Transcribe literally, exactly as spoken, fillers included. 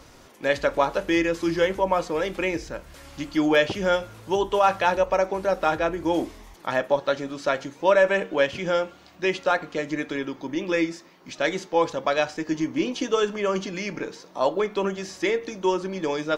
Nesta quarta-feira, surgiu a informação na imprensa de que o West Ham voltou à carga para contratar Gabigol. A reportagem do site Forever West Ham destaca que a diretoria do clube inglês está disposta a pagar cerca de vinte e dois milhões de libras, algo em torno de cento e doze milhões na